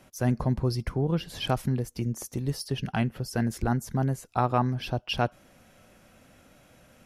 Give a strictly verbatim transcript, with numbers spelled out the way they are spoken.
Sein kompositorisches Schaffen lässt den stilistischen Einfluss seines Landsmannes Aram Shadshadj